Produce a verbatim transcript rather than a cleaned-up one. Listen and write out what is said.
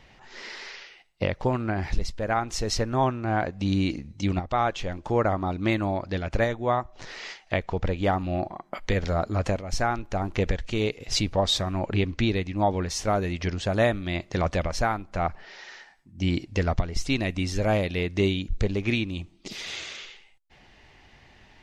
eh, con le speranze se non di, di una pace ancora, ma almeno della tregua. Ecco, preghiamo per la Terra Santa, anche perché si possano riempire di nuovo le strade di Gerusalemme, della Terra Santa, di, della Palestina e di Israele, dei pellegrini.